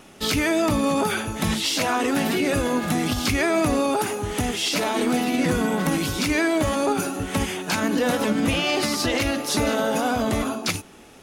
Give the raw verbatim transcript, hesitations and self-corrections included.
You, shawty with you, with you, shawty with you, with you, under the mistletoe.